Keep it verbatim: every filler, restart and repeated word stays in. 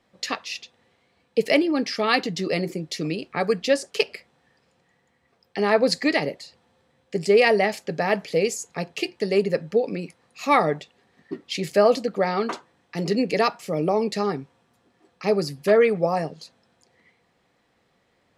touched. If anyone tried to do anything to me, I would just kick. And I was good at it. The day I left the bad place, I kicked the lady that bought me hard. She fell to the ground and didn't get up for a long time. I was very wild.